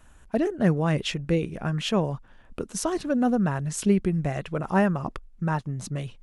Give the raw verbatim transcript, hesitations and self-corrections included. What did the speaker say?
I don't know why it should be, I'm sure, but the sight of another man asleep in bed when I am up maddens me.